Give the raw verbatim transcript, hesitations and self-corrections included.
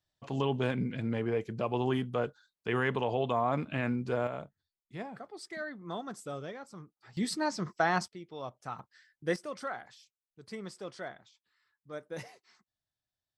a little bit and, and maybe they could double the lead, but they were able to hold on. And uh, yeah, a couple scary moments though. They got some, Houston has some fast people up top. They still trash. The team is still trash, but they,